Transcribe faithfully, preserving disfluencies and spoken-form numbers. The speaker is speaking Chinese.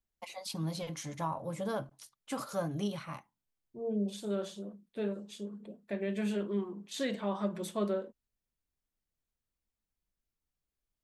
申请那些执照，我觉得就很厉害。嗯，是的，是的，对的，是的，对，感觉就是嗯，是一条很不错的